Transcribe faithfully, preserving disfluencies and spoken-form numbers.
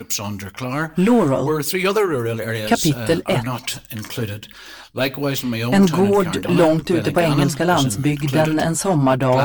Laurel, kapitel ett. En gård långt ute på engelska landsbygden en sommardag